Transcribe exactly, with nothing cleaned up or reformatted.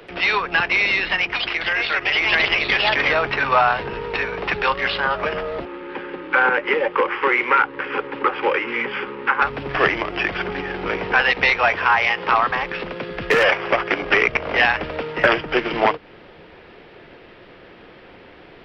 Do you, now, do you use any computers or maybe anything in your studio to, uh, to, to build your sound with? Uh, yeah, I've got three Macs. That's what I use. Uh-huh. Pretty much exclusively. Are they big, like, high-end Power Macs? Yeah, fucking big. Yeah. yeah. As big as my